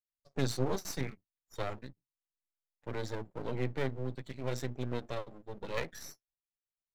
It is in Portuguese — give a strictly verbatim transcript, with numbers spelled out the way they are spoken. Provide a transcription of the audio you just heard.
pessoas sim, sabe? Por exemplo, quando alguém pergunta o que que vai ser implementado no Drex,